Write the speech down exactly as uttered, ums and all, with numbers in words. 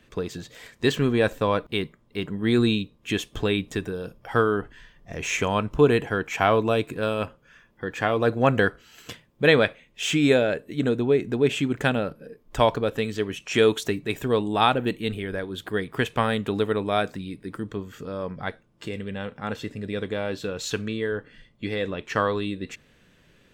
places. This movie, I thought it it really just played to the her, as Sean put it, her childlike uh her childlike wonder. But anyway, she uh you know the way the way she would kind of talk about things, there was jokes. They they threw a lot of it in here that was great. Chris Pine delivered a lot. The the group of um I can't even honestly think of the other guys. Uh, Samir, you had like Charlie the.